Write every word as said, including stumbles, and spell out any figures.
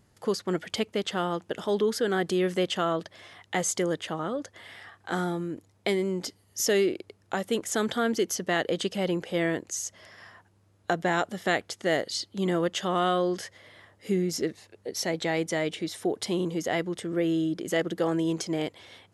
of course, want to protect their child, but hold also an idea of their child as still a child. Um, and so I think sometimes it's about educating parents about the fact that, you know, a child who's of, say, Jade's age, who's fourteen, who's able to read, is able to go on the internet,